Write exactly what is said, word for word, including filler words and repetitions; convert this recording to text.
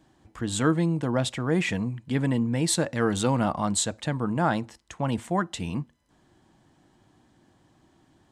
Preserving the Restoration, given in Mesa, Arizona on September ninth, twenty fourteen.